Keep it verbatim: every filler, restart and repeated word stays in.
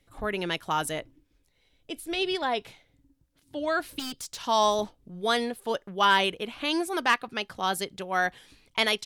hoarding in my closet. It's maybe like four feet tall, one foot wide. It hangs on the back of my closet door, and I